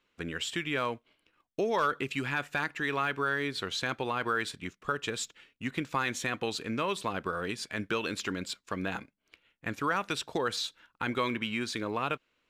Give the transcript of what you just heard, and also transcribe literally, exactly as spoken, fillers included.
in your studio. Or if you have factory libraries or sample libraries that you've purchased, you can find samples in those libraries and build instruments from them. And throughout this course, I'm going to be using a lot of